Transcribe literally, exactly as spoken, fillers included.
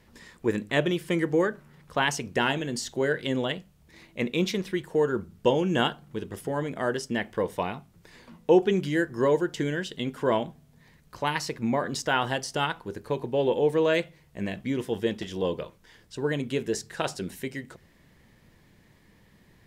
With an ebony fingerboard, classic diamond and square inlay, an inch and three quarter bone nut with a performing artist neck profile, open gear Grover tuners in chrome, classic Martin style headstock with a Cocobolo overlay, and that beautiful vintage logo. So we're going to give this custom figured